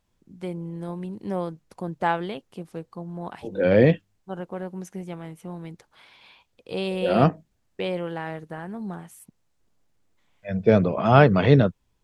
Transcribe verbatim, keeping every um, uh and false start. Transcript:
de nómina, no, contable, que fue como, ay, Ok, no, no recuerdo cómo es que se llama en ese momento. Eh, ya, pero la verdad no más. entiendo. Ah, imagínate.